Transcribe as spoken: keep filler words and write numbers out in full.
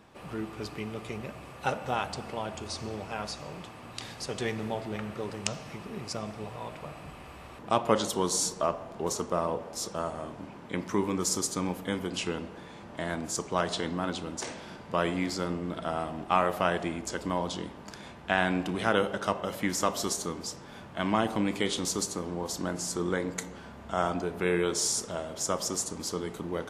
group has been looking at, at that applied to a small household. So doing the modelling, building that example hardware. Our project was uh, was about um, improving the system of inventory and supply chain management by using um, R F I D technology. And we had a, a, couple, a few subsystems. And my communication system was meant to link um, the various uh, subsystems so they could work